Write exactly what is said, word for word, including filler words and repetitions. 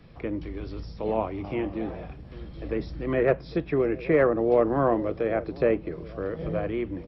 because it's the law. You can't do that. They, they may have to sit you in a chair in a ward room, but they have to take you for, for that evening.